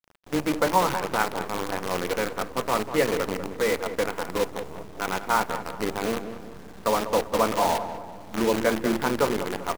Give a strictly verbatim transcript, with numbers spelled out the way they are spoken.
จริงๆไปห้องอาหารกลางของทางโรงแรมเราเลยก็ได้นะครับเพราะตอนเที่ยงเนี่ยเรามีบุฟเฟ่ครับเป็นอาหารรวมนานาชาตินะครับมีทั้งตะวันตกตะวันออกรวมกันฟิวชั่นก็มีนะครับ